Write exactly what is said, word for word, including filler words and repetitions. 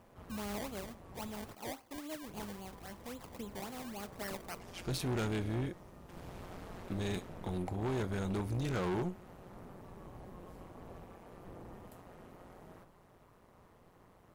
Je sais pas si vous l'avez vu, mais en gros il y avait un ovni là-haut.